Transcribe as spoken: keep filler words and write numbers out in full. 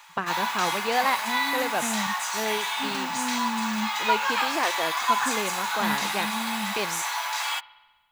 ป่ากับเขามาเยอะแล้วอาก็เลยแบบเลยอืมีมๆเลยคิดที่อยากจะชอบทะเลมากกว่าอยากเปลี่ยน